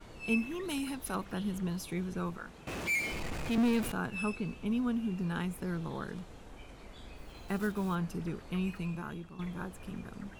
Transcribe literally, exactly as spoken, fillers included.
And he may have felt that his ministry was over. He may have thought, how can anyone who denies their Lord ever go on to do anything valuable in God's kingdom?